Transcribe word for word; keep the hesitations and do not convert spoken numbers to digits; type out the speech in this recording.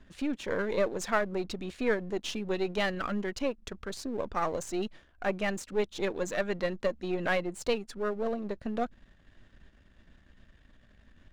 future, it was hardly to be feared that she would again undertake to pursue a policy against which it was evident that the United States were willing to conduct